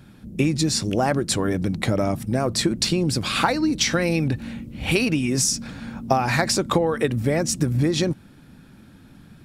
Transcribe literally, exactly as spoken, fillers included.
Aegis Laboratory have been cut off. Now two teams of highly trained Hades, uh, Hexacore Advanced Division